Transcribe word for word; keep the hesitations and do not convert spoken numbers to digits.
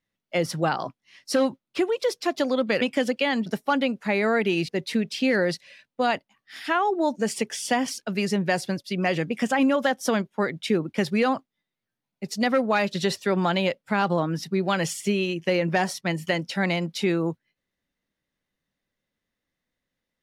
as well. So can we just touch a little bit? Because again, the funding priorities, the two tiers, but how will the success of these investments be measured? Because I know that's so important too, because we don't, it's never wise to just throw money at problems. We want to see the investments then turn into